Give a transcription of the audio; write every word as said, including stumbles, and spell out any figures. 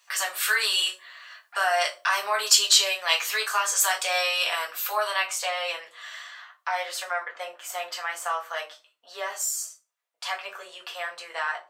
because I'm free, but I'm already teaching like three classes that day and four the next day, and I just remember think, saying to myself, like, yes, technically you can do that,